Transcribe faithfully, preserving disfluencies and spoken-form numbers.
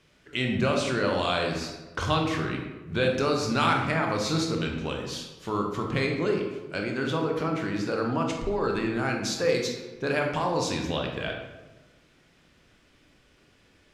industrialized country that does not have a system in place for, for paid leave. I mean, there's other countries that are much poorer than the United States that have policies like that.